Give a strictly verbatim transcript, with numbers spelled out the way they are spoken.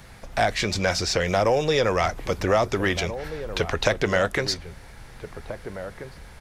actions necessary, not only in Iraq, but throughout the region, to protect Americans, to protect Americans